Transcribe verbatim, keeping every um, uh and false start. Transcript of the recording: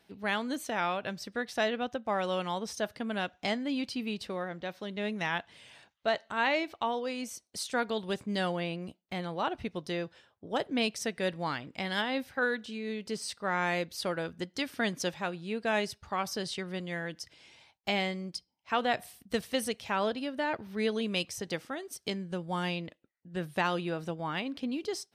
round this out, I'm super excited about the Barlow and all the stuff coming up and the U T V tour. I'm definitely doing that. But I've always struggled with knowing, and a lot of people do, what makes a good wine. And I've heard you describe sort of the difference of how you guys process your vineyards and how that the physicality of that really makes a difference in the wine, the value of the wine. Can you just